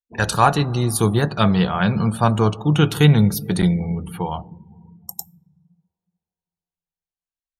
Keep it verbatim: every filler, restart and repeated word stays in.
Er trat in die Sowjetarmee ein und fand dort gute Trainingsbedingungen vor.